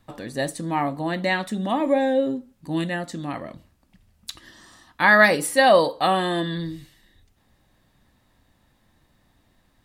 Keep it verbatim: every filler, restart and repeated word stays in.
authors. That's tomorrow. Going down tomorrow. Going down tomorrow. All right. So, um,